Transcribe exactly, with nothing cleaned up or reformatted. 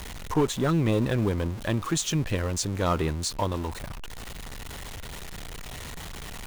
put young men and women and Christian parents and guardians on the lookout.